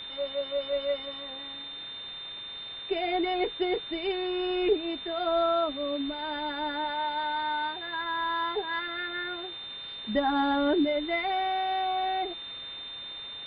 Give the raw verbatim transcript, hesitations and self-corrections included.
que necesito más. Dame de